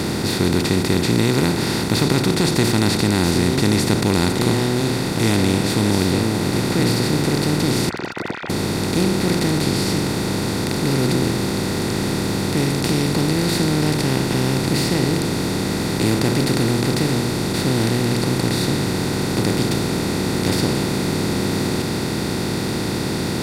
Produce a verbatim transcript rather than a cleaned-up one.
a Ginevra, ma soprattutto a Stefano Ashkenazy, pianista polacco, e Annie, sua moglie. E questo è importantissimo, importantissimo, loro due, perché quando io sono andata a Bruxelles e ho capito che non potevo suonare nel concorso, ho capito, da sola.